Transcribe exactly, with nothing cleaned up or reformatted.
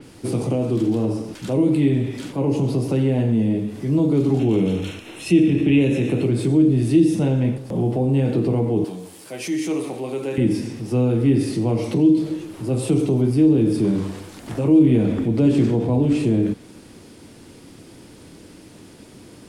Радует глаз. Дороги в хорошем состоянии и многое другое. Все предприятия, которые сегодня здесь с нами, выполняют эту работу. Хочу еще раз поблагодарить за весь ваш труд, за все, что вы делаете. Здоровья, удачи, благополучия.